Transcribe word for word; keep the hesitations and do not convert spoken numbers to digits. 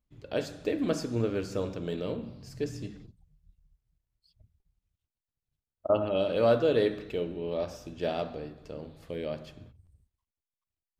Acho que teve uma segunda versão também, não? Esqueci. Aham, eu adorei, porque eu gosto de ABBA, então foi ótimo.